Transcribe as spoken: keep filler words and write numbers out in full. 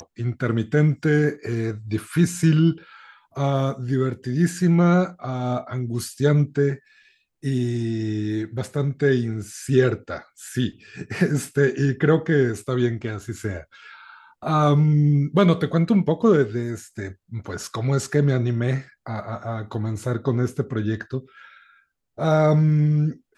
intermitente, eh, difícil, uh, divertidísima, uh, angustiante y bastante incierta, sí. Este, y creo que está bien que así sea. Am, bueno, te cuento un poco de, de este, pues, cómo es que me animé a, a- a comenzar con este proyecto. Am,